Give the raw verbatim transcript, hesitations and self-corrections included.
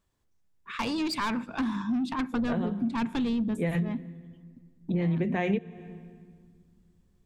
حقيقي مش عارفة. مش عارفة اجاوب، اه. مش عارفة ليه بس. يعني يعني بتعاني